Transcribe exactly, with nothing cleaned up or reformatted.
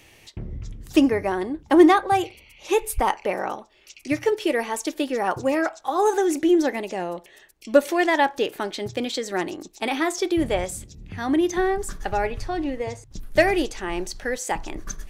finger gun. And when that light hits that barrel, your computer has to figure out where all of those beams are going to go before that update function finishes running. And it has to do this how many times? I've already told you this, thirty times per second.